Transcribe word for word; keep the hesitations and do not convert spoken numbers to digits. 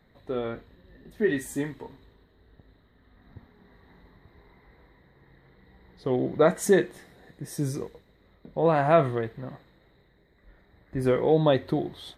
the, it's really simple. So that's it. This is all I have right now. These are all my tools.